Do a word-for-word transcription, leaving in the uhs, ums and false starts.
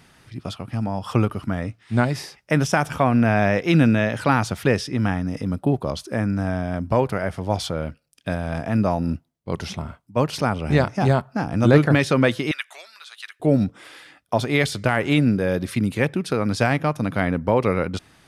Die was er ook helemaal gelukkig mee. Nice. En er staat er gewoon uh, in een uh, glazen fles in mijn, uh, in mijn koelkast. En uh, boter even wassen. Uh, en dan... Botersla. Botersla erheen. Ja, ja. ja. Nou, en dan doe ik meestal een beetje in de kom. Dus dat je de kom als eerste daarin de, de vinaigrette doet. Zo aan de zijkant. En dan kan je de boter... De